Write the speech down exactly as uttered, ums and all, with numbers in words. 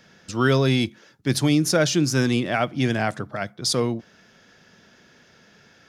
really between sessions and then even after practice. So